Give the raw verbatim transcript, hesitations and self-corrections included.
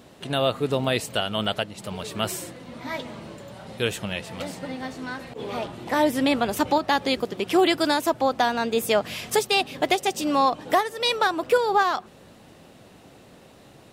沖縄フードマイスターの中西と申します。はい、よろしくお願いします。よろしくお願いします。はい、ガールズメンバーのサポーターということで強力なサポーターなんですよ。そして私たちもガールズメンバーも今日は